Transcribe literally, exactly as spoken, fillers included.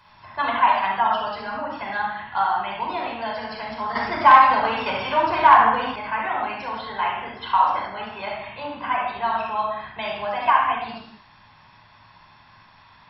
那么他也谈到说，这个目前呢，呃，美国面临的这个全球的四加一的威胁，其中最大的威胁，他认为就是来自朝鲜的威胁。因此，他也提到说，美国在亚太地区。